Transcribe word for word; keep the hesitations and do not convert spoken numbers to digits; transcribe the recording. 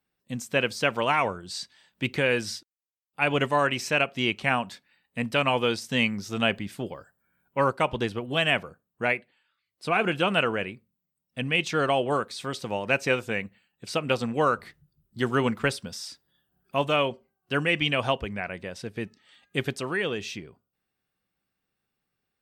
instead of several hours, because I would have already set up the account and done all those things the night before, or a couple days, but whenever, right? So I would have done that already and made sure it all works, first of all. That's the other thing. If something doesn't work, you ruin Christmas. Although there may be no helping that, I guess, if it if it's a real issue.